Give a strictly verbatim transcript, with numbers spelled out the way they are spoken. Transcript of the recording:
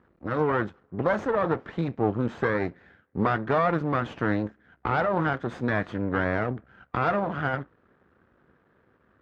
In other words, blessed are the people who say, my God is my strength. I don't have to snatch and grab. I don't have